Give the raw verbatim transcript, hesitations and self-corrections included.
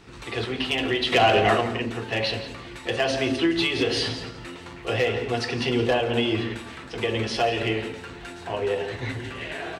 because we can't reach God in our own imperfection. It has to be through Jesus. But hey, let's continue with Adam and Eve. So I'm getting excited here. Oh yeah.